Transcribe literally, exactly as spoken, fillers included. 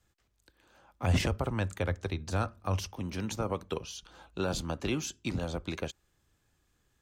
Això permet caracteritzar els conjunts de vectors, les matrius i les aplicacions.